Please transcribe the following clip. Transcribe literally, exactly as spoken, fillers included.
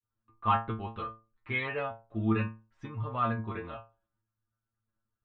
കാട്ടുപോത്ത്, കേഴ, കൂരൻ, സിംഹവാലൻ കുരങ്ങ്